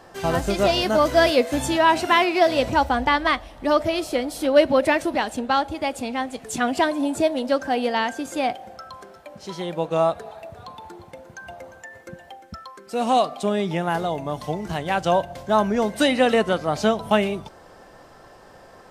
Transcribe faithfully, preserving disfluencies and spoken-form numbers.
好，谢谢一博哥，野猪七月二十八日热烈票房大卖，然后可以选取微博专属表情包贴在墙上墙上进行签名就可以了，谢谢。谢谢一博哥。最后终于迎来了我们红毯压轴，让我们用最热烈的掌声欢迎